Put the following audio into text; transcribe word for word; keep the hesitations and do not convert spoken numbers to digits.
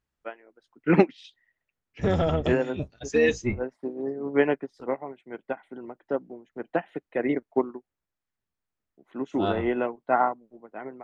يعني ما بسكتلوش. كده لازم. اساسي. بس بيني وبينك الصراحة مش مرتاح في المكتب ومش مرتاح في الكارير كله، وفلوسه اه قليلة وتعب وبتعامل مع